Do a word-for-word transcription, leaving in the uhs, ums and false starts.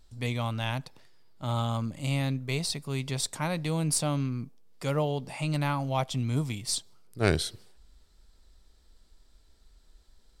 big on that. Um, and basically just kind of doing some good old hanging out and watching movies. Nice.